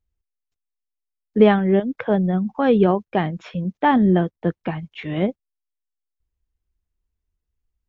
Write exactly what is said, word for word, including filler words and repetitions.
两人可能会有感情淡了的感觉